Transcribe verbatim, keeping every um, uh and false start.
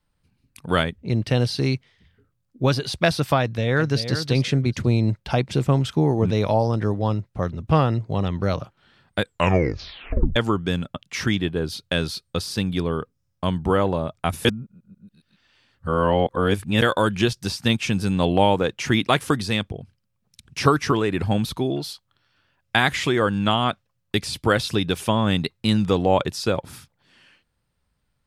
right. in Tennessee. Was it specified there, this there, distinction this, between types of homeschool, or were they all under one, pardon the pun, one umbrella? I, I don't ever been treated as, as a singular umbrella. I feel, or, or if there are just distinctions in the law that treat, like, for example, church-related homeschools actually are not expressly defined in the law itself.